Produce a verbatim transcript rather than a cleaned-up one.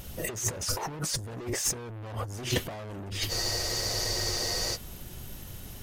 ist das kurzwelligste noch sichtbare Licht.